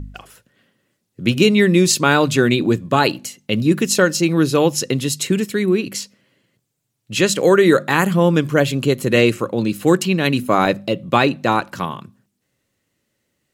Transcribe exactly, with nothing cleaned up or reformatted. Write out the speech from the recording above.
Begin your new smile journey with Byte, and you could start seeing results in just two to three weeks. Just order your at-home impression kit today for only fourteen ninety-five at byte dot com.